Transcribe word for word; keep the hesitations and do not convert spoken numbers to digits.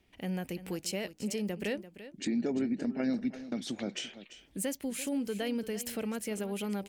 na tej płycie. Dzień dobry. Dzień dobry, witam panią, witam słuchaczy. Zespół Szum, dodajmy, to jest formacja założona